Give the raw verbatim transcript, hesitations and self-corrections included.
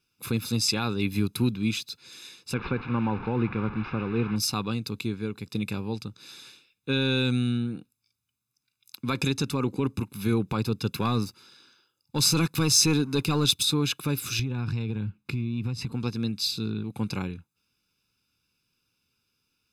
que foi influenciada e viu tudo isto, será que vai tornar-me alcoólica, vai começar a ler, não sabe bem, estou aqui a ver o que é que tem aqui à volta. Um, vai querer tatuar o corpo porque vê o pai todo tatuado? Ou será que vai ser daquelas pessoas que vai fugir à regra, que vai ser completamente uh, o contrário?